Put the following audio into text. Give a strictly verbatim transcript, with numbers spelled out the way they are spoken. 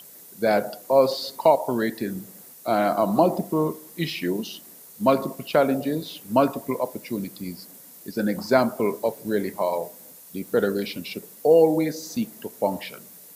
that us cooperating uh, on multiple issues, multiple challenges, multiple opportunities is an example of really how the Federation should always seek to function.